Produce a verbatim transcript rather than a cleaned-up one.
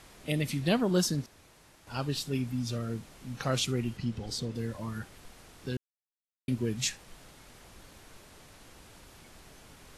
And if you've never listened, obviously these are incarcerated people, so there are there's language.